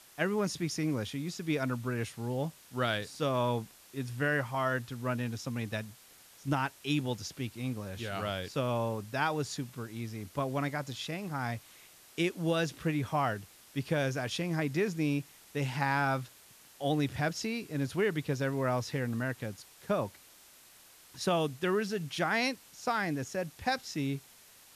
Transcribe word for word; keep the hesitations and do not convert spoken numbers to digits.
everyone speaks English. It used to be under British rule. Right. So it's very hard to run into somebody that's not able to speak English. Yeah. Right. So that was super easy. But when I got to Shanghai, it was pretty hard because at Shanghai Disney, they have only Pepsi, and it's weird because everywhere else here in America, it's Coke. So there was a giant sign that said Pepsi